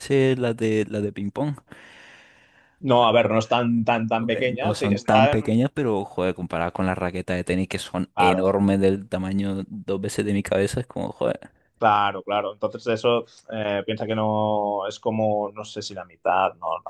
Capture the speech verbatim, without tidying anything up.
Sí, las de, las de ping pong. No, a ver, no están tan, tan Hombre, no pequeñas y son tan están... pequeñas, pero joder, comparada con las raquetas de tenis que son Claro, enormes del tamaño dos veces de mi cabeza, es como, joder. claro, claro. Entonces eso, eh, piensa que no es como, no sé si la mitad, no.